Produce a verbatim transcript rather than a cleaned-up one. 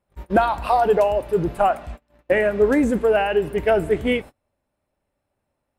not hot at all to the touch. And the reason for that is because the heat